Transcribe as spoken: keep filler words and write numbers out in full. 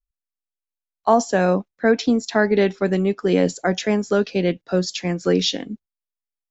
Also, proteins targeted for the nucleus are translocated post-translation.